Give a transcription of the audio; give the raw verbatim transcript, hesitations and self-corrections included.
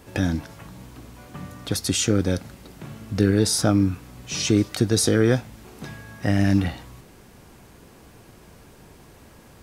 pen, just to show that there is some shape to this area. And